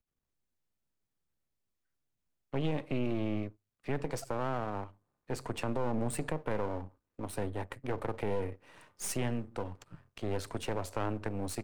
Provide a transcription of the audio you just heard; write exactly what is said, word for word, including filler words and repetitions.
Oye, y fíjate que estaba escuchando música, pero no sé, ya que yo creo que siento que escuché bastante música